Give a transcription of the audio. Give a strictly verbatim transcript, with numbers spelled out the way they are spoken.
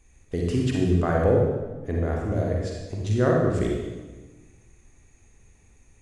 They teach me Bible and mathematics and geography.